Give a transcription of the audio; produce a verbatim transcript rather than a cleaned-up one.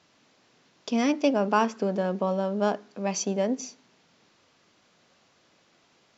can I take a bus to the Boulevard Residence